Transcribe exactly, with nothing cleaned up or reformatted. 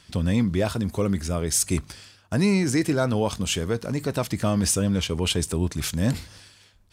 עיתונאים ביחד עם כל המגזר העסקי. אני זיהיתי לאן הרוח נושבת, אני כתבתי כמה מסרים ליושב ראש ההסתדרות לפני,